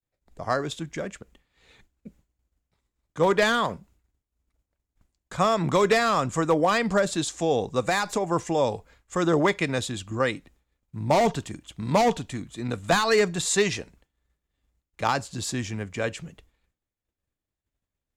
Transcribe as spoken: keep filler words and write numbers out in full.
the harvest of judgment. Go down. Come, go down, for the winepress is full, the vats overflow, for their wickedness is great. Multitudes, multitudes in the valley of decision. God's decision of judgment.